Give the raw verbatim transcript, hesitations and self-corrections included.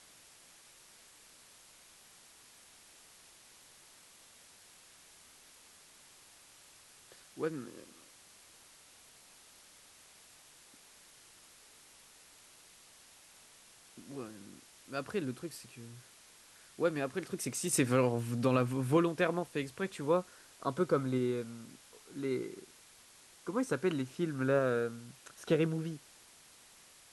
Ouais, mais... Ouais, mais après le truc c'est que... Ouais, mais après le truc c'est que si c'est genre dans la volontairement fait exprès, tu vois, un peu comme les... les... Comment ils s'appellent les films là euh, Scary Movie.